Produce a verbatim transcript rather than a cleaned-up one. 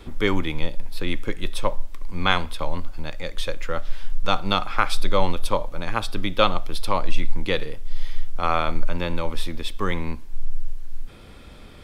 building it, so you put your top mount on and et cetera, that nut has to go on the top, and it has to be done up as tight as you can get it, um, and then obviously the spring